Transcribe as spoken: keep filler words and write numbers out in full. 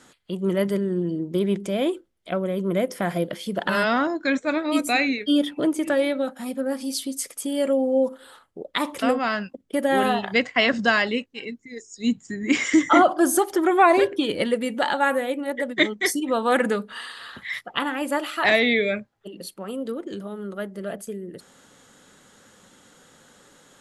عيد ميلاد البيبي بتاعي، اول عيد ميلاد، فهيبقى فيه بقى اه، كل سنة هو سويتس طيب. كتير، وانتي طيبة، هيبقى بقى فيه سويتس كتير و... واكل طبعا. كده. والبيت هيفضى عليكي انتي والسويتس دي. اه بالظبط، برافو عليكي، اللي بيتبقى بعد عيد ميلاد ده بيبقى مصيبة برضه. فانا عايزة الحق في ايوه. الاسبوعين دول اللي هو من لغاية دلوقتي